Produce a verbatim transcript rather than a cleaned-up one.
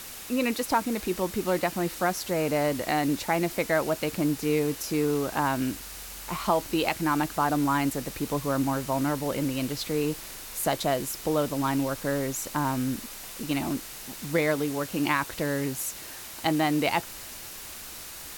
you know, just talking to people, people are definitely frustrated and trying to figure out what they can do to um, help the economic bottom lines of the people who are more vulnerable in the industry, such as below-the-line workers, um, you know, rarely working actors, and then the